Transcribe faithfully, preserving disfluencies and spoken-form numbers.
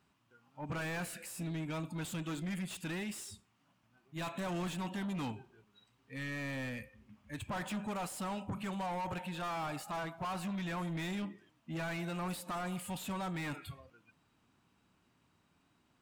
Obra essa que, se não me engano, começou em dois mil e vinte e três e até hoje não terminou. É, é de partir o coração, porque é uma obra que já está em quase um milhão e meio e ainda não está em funcionamento.